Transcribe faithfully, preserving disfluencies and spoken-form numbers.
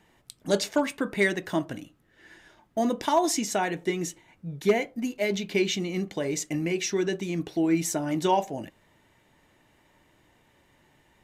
Let's first prepare the company. On the policy side of things, get the education in place and make sure that the employee signs off on it.